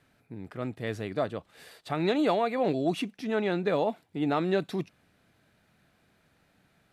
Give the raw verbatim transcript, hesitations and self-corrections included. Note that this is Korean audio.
음, 그런 대사이기도 하죠. 작년이 영화 개봉 오십 주년이었는데요. 이 남녀 두